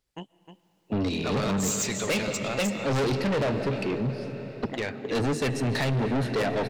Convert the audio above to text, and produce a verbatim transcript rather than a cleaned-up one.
Nee, aber es zählt doch nicht als Master. Also ich kann dir da einen Tipp geben. Ja. Es ist jetzt kein Beruf, der auf